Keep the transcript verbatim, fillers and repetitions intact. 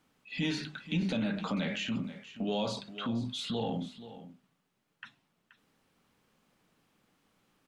His internet connection was too slow.